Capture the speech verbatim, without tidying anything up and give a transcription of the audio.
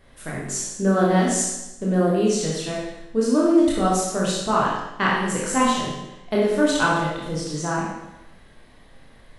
France. Milanese, the Milanese district, was Louis the twelfth's first spot at his accession and the first object of his desire.